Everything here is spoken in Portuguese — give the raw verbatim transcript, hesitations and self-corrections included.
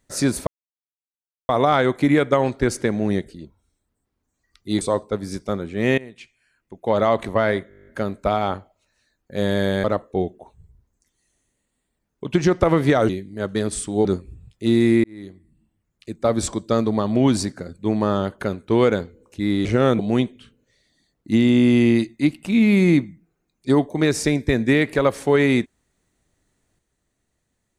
preciso falar, eu queria dar um testemunho aqui. E o pessoal que está visitando a gente, o coral que vai cantar é, agora há pouco. Outro dia eu estava viajando, me abençoou, e estava escutando uma música de uma cantora que viajando muito, e, e que eu comecei a entender que ela foi